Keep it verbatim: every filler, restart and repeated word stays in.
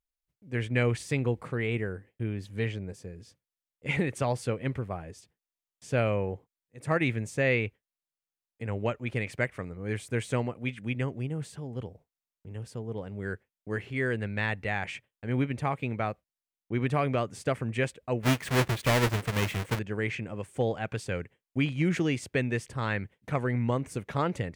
there's no single creator whose vision this is. And it's also improvised. So it's hard to even say, you know, what we can expect from them. There's there's so much we we know we know so little. We know so little, and we're we're here in the mad dash. I mean, we've been talking about we've been talking about the stuff from just a week's worth of Star Wars information for the duration of a full episode. We usually spend this time covering months of content.